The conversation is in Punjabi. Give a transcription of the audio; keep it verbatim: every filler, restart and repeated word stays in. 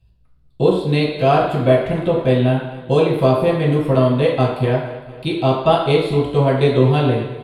ਉਸ ਨੇ ਕਾਰ 'ਚ ਬੈਠਣ ਤੋਂ ਪਹਿਲਾਂ ਉਹ ਲਿਫਾਫੇ ਮੈਨੂੰ ਫੜਾਉਂਦੇ ਆਖਿਆ ਕਿ ਆਪਾ ਇਹ ਸੂਟ ਤੁਹਾਡੇ ਦੋਹਾਂ ਲਈ.